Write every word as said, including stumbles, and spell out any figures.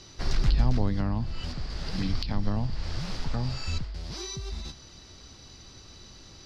Cowboy girl. I mean, cowgirl. Girl.